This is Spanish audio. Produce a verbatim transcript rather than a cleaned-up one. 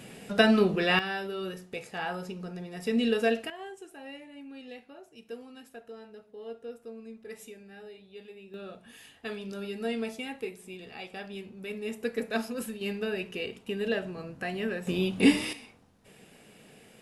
Tan nublado, despejado, sin contaminación, y los alcanzas a ver ahí muy lejos, y todo el mundo está tomando fotos, todo el mundo impresionado, y yo le digo a mi novio, no, imagínate si acá ven, ven esto que estamos viendo, de que tiene las montañas así